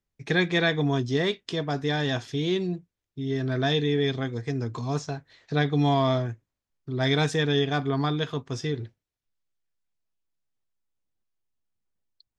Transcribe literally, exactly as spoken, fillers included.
Creo que era como Jake que pateaba a Finn y en el aire iba a ir recogiendo cosas. Era como la gracia era llegar lo más lejos posible.